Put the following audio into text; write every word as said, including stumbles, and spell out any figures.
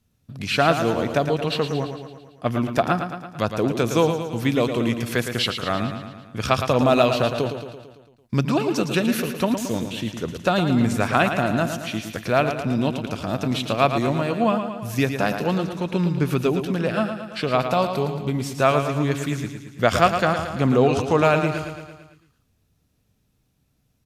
הפגישה הזו הייתה באותו שבוע, אבל הוא טעה, והטעות הזו הובילה אותו להתאפס כשקרן, וכך תרמה להרשעתו. מדוע עם זאת ג'ניפר תומפסון, שהתלבטה אם היא מזהה את האנס כשהסתכלה על התמונות בתחנת המשטרה ביום האירוע, זיהתה את רונלד קוטון בוודאות מלאה, שראתה אותו במסדר הזיהוי הפיזי, ואחר כך גם לאורך כל ההליך.